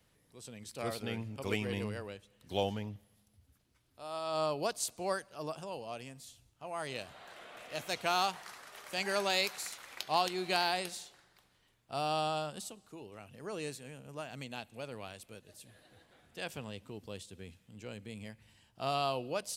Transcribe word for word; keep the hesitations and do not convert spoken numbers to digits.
Glistening star Glistening, of the gleaming, radio airwaves. Gloaming. Uh, what sport? Hello, audience. How are you? Ithaca, Finger Lakes, all you guys. Uh, it's so cool around here. It really is. I mean, not weather-wise, but it's definitely a cool place to be. Enjoy being here. Uh, what's